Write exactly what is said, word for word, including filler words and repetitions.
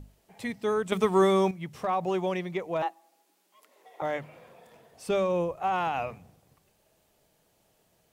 two-thirds of the room. You probably won't even get wet. All right. So, uh,